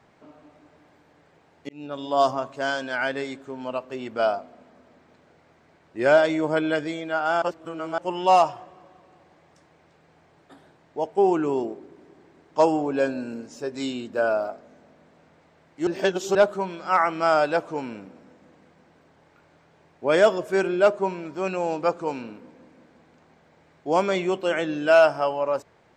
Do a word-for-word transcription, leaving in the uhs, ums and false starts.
إن الله كان عليكم رقيبا يا أيها الذين آمنوا اتقوا الله وقولوا قولا سديدا يصلح لكم أعمالكم ويغفر لكم ذنوبكم ومن يطع الله ورسوله